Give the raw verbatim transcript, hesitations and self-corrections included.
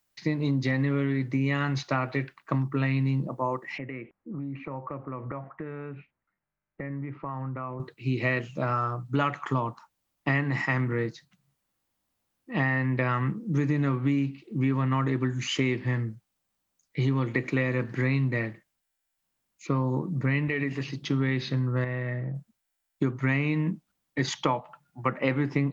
in January, Diane started complaining about headache. We saw a couple of doctors. Then we found out he had uh, blood clot and hemorrhage. And um, within a week, we were not able to save him. He was declared a brain dead. So brain dead is a situation where your brain is stopped, but everything